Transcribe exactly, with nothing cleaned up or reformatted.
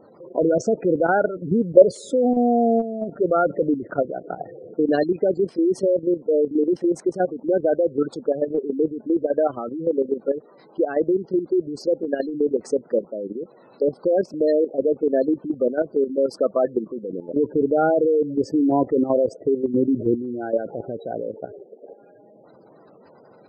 और वैसा किरदार भी बरसों के बाद कभी लिखा जाता है। तेनाली का जो फेस है वो मेरे फेस के साथ इतना ज़्यादा जुड़ चुका है, वो इमेज इतनी ज़्यादा हावी है लोगों पर कि आई डोंट थिंक कि दूसरा तेनाली लोग एक्सेप्ट कर पाएंगे। तो ऑफकोर्स मैं अगर तेनाली की बना तो मैं उसका पार्ट बिल्कुल बनूंगा। वो किरदार जिसमें नौ के नौ रस थे वो मेरी झोली में आ जाता था चार ऐसा।